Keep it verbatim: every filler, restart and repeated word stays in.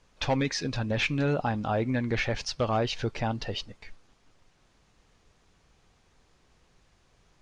Tomix International einen eigenen Geschäftsbereich für Kerntechnik.